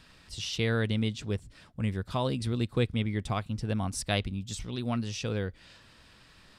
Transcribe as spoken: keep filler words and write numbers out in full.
to share an image with one of your colleagues really quick. Maybe you're talking to them on Skype and you just really wanted to show their